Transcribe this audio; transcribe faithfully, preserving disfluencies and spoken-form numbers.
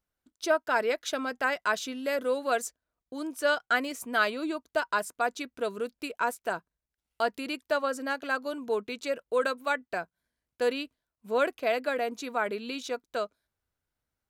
उच्च कार्यक्षमताय आशिल्ले रोवर्स उंच आनी स्नायुयुक्त आसपाची प्रवृत्ती आसता, अतिरिक्त वजनाक लागून बोटीचेर ओडप वाडटा, तरी व्हड खेळगड्यांची वाडिल्ली शक्त